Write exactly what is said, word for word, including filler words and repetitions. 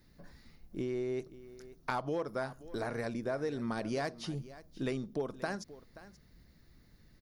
eh, aborda la realidad del mariachi, la importancia